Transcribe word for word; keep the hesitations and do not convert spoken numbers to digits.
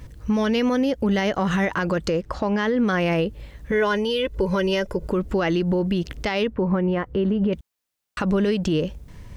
মনে মনে ওলাই অহাৰ আগতে খঙাল মায়াই ৰণীৰ পোহনীয়া কুকুৰ পোৱালি ববীক তাইৰ পোহনীয়া এলিগেটৰ খাবলৈ দিয়ে।